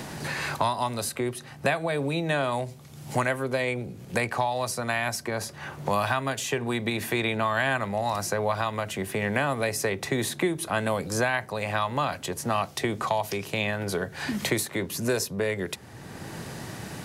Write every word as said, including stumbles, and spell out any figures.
on, on the scoops. That way we know whenever they, they call us and ask us, well, how much should we be feeding our animal? I say, well, how much are you feeding now? They say two scoops. I know exactly how much. It's not two coffee cans or two scoops this big or two.